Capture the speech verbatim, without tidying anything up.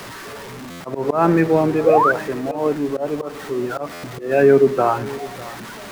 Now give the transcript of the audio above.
abo bami bombi b'abahemori bari batuye hakurya ya yorudani.